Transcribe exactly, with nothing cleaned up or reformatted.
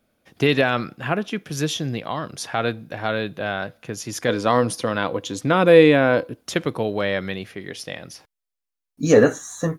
Did um how did you position the arms? How did how did uh because he's got his arms thrown out, which is not a uh, typical way a minifigure stands. Yeah, that's sim-